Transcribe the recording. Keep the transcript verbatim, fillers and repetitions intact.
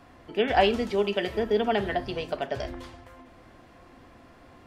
கீழ் ஐந்து ஜோடிகளுக்கு திருமணம் நடத்தி வைக்கப்பட்டது.